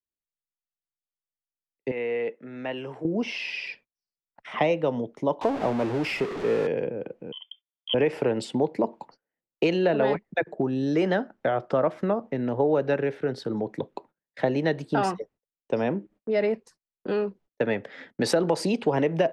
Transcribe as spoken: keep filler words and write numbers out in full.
آآ ما لهوش حاجة مُطلقة أو ما لهوش آآ reference مُطلق إلا لو تمام. إحنا كُلّنا اعترفنا إن هو ده الreference المُطلق. خلّيني أدّيكِ آه. مثال، تمام؟ يا ريت. إمم. تمام. مثال بسيط وهنبدأ